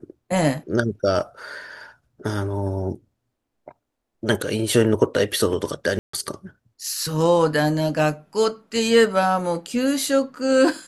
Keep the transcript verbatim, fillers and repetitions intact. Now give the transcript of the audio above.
ええ。なんか、あの、なんか印象に残ったエピソードとかってありますか？そうだな、学校って言えば、もう給食